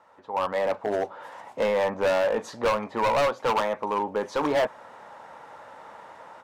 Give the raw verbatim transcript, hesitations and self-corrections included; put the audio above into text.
to our mana pool, and uh, it's going to allow us to ramp a little bit. So we have